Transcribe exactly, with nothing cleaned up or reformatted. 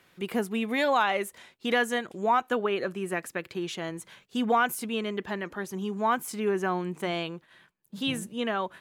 because we realize he doesn't want the weight of these expectations. He wants to be an independent person. He wants to do his own thing. He's, you know,